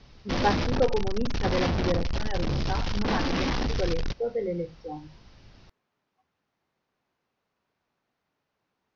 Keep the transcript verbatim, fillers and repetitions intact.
Il Partito Comunista della Federazione Russa non ha riconosciuto l'esito delle elezioni.